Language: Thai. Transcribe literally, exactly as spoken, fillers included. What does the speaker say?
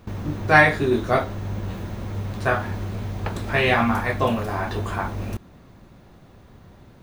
ได้คือก็จะพยายามมาให้ตรงเวลาทุกครั้ง